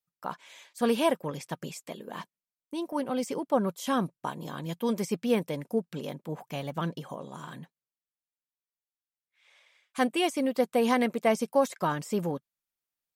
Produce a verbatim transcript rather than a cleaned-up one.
paikka. Se oli herkullista pistelyä. Niin kuin olisi uponnut champanjaan ja tuntisi pienten kuplien puhkeilevan ihollaan. Hän tiesi nyt, ettei hänen pitäisi koskaan sivuuttaa